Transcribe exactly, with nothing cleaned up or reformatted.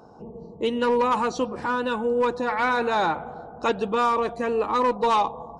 إن الله سبحانه وتعالى قد بارك الأرض